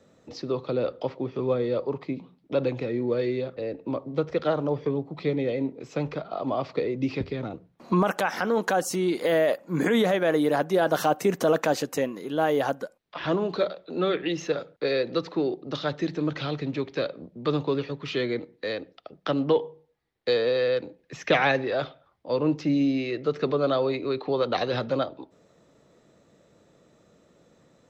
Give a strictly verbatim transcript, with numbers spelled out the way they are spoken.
sidoo kale qofku wuxuu waayaa urkii dhadhanka ayuu waayaa dadka qaarna wuxuu ku keenayaa in sanka ama afka ay dhiig ka keenaan marka xanuunkaasi muxuu yahay baa la yiri hadii aad dhaqaatiirta la kaashateen ilaa iyo hadda xanuunka noociisa dadku dhaqaatiirta marka halkan joogta badankooda waxay ku sheegeen qandho iska caadi ah oo runtii dadka badanaa way way ku wada dhacday haddana